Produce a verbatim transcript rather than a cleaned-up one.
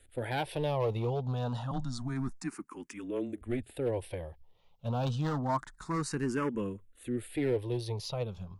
For half an hour the old man held his way with difficulty along the great thoroughfare, and I here walked close at his elbow through fear of losing sight of him.